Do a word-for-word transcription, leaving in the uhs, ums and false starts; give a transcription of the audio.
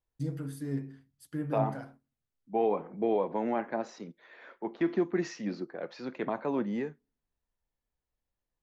para você Tá. experimentar. Boa, boa. Vamos marcar assim. O que, o que eu preciso, cara? Eu preciso queimar caloria.